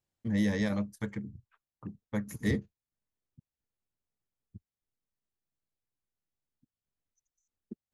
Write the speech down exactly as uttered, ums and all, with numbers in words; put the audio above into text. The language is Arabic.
هي هي انا كنت فاكر كنت فاكر ايه.